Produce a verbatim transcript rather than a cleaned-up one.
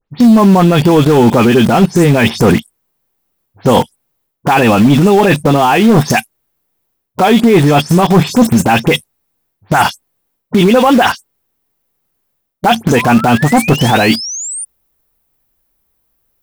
自信満々な表情を浮かべる男性が一人。そう。彼は水のウォレットの愛用者。会計時はスマホ一つだけ。さあ、君の番だ。タッチで簡単ささっと支払い。